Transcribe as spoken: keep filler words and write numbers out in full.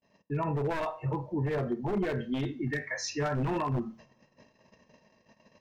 L'endroit est recouvert de goyaviers et d'acacias non endémiques.